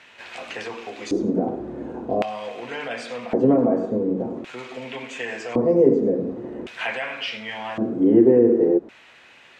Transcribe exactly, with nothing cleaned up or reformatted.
계속 보고 있습니다. 어, 오늘 말씀은 마지막 말씀입니다. 그 공동체에서 행해지는 가장 중요한 예배에 대해